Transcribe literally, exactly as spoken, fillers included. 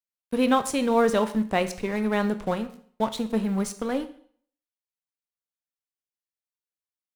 Could he not see Nora's elfin face peering around the point, watching for him wistfully?